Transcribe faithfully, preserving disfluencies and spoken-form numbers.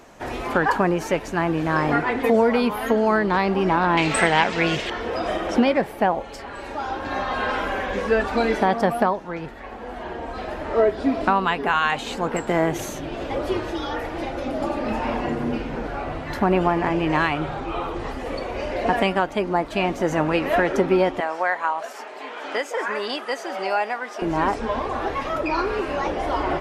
for twenty-six ninety-nine. forty-four ninety-nine for that wreath. It's made of felt. Is that twenty? That's a felt wreath. Or a two oh my gosh, look at this. twenty-one ninety-nine. I think I'll take my chances and wait for it to be at the warehouse. This is neat. This is new. I've never seen that.